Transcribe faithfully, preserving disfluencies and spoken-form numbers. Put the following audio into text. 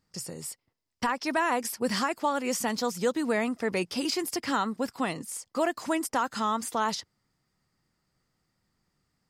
Pack your bags with high-quality essentials you'll be wearing for vacations to come with Quince. Go to quince.com slash